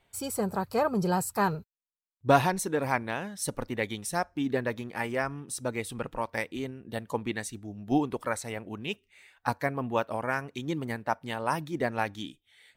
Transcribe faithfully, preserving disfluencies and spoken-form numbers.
Si Sentracare menjelaskan. Bahan sederhana seperti daging sapi dan daging ayam sebagai sumber protein dan kombinasi bumbu untuk rasa yang unik akan membuat orang ingin menyantapnya lagi dan lagi.